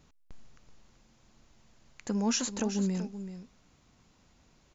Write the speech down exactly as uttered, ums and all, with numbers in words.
ты можешь остроумие